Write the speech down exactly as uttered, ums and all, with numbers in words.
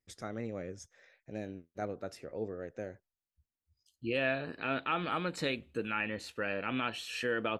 time anyways, and then that'll that's your over right there. Yeah, I, I'm I'm gonna take the Niners spread. I'm not sure about